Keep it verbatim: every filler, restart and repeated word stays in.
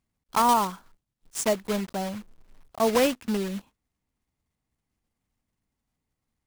"Ah," said Gwynplaine, "awake me."